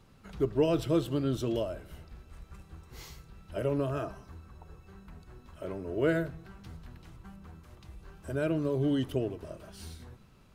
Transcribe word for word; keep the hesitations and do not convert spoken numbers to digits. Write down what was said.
The broad's husband is alive. I don't know how. I don't know where. And I don't know who he told about us.